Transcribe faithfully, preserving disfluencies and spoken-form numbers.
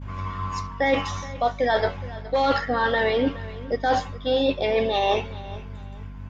Stakes working on the book honoring the Tuskegee Airmen.